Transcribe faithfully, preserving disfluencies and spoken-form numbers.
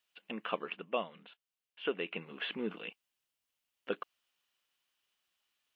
and covers the bones, so they can move smoothly. The